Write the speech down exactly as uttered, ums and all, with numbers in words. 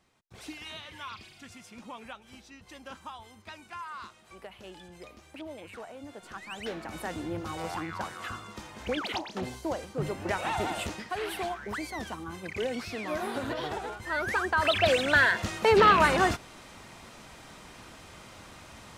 天哪，这些情况让医师真的好尴尬。一个黑衣人，他就问我说：“哎，那个叉叉院长在里面吗？我想找他。”我一看不对，所以我就不让他进去。他就说：“我是校长啊，你不认识吗？”常常上刀都被骂，被骂完以后。